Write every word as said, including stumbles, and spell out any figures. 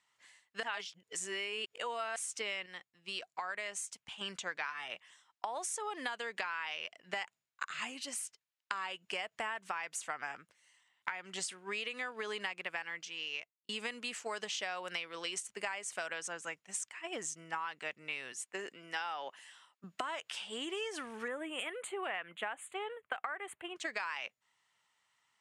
The Austin, the artist painter guy. Also another guy that I just, I get bad vibes from him. I'm just reading a really negative energy. Even before the show, when they released the guy's photos, I was like, this guy is not good news. This, no. But Katie's really into him. Justin, the artist painter guy.